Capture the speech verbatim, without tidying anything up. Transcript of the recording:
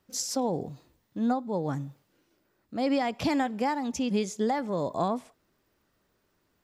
soul, noble one. Maybe I cannot guarantee his level of